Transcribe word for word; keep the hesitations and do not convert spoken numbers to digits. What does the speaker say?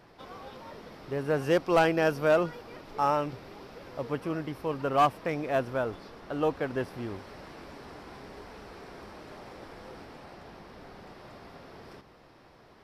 There's a zip line as well and opportunity for the rafting as well. A look at this view.